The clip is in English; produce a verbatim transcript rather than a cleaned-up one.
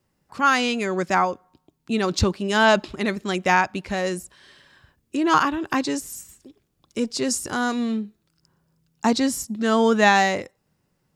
crying or without, you know, choking up and everything like that, because, you know, I don't, I just, it just, um, I just know that